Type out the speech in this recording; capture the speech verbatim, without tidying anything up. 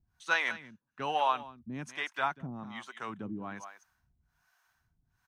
Saying, go on manscaped dot com, use the code W I S.